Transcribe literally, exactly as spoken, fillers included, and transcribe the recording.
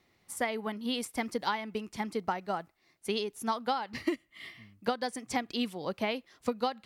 say when he is tempted, I am being tempted by God. See, it's not God. God doesn't tempt evil, okay? For God